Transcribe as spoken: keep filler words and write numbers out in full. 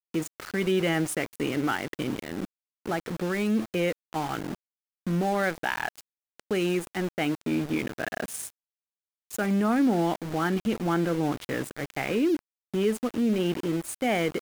is pretty damn sexy in my opinion. Like, bring it on. More of that. Please and thank you, universe. So no more one-hit wonder launches, okay? Here's what you need instead